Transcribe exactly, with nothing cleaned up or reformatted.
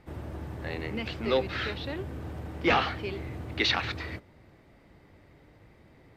Einen Nächste Knopf. Ja, geschafft.